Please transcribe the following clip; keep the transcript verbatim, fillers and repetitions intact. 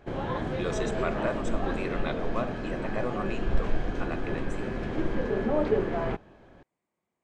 Los espartanos acudieron al lugar y atacaron Olinto, a la que vencieron.